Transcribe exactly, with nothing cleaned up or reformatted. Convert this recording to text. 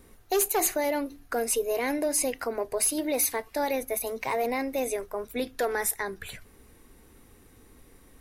Estas fueron considerándose como posibles factores desencadenantes de un conflicto más amplio.